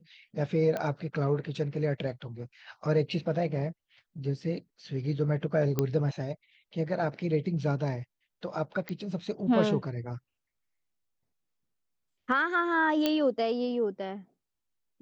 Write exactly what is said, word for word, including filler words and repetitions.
या फिर आपके क्लाउड किचन के लिए अट्रैक्ट होंगे. और एक चीज पता है क्या है, जैसे स्विगी जोमेटो का एल्गोरिदम ऐसा है कि अगर आपकी रेटिंग ज्यादा है तो आपका किचन सबसे ऊपर शो हम्म। करेगा. हाँ हाँ हाँ, यही होता है, यही होता है.